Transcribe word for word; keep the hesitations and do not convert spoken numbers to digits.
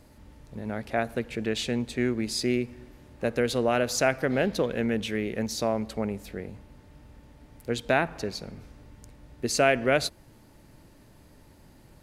And in our Catholic tradition, too, we see that there's a lot of sacramental imagery in Psalm twenty-three. There's baptism. Beside rest